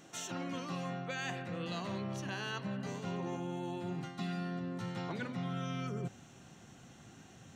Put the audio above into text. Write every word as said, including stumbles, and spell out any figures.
Should've moved back a long time ago. I'm gonna move